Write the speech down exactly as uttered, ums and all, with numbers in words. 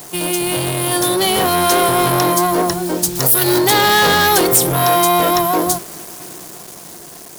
For now it's wrong.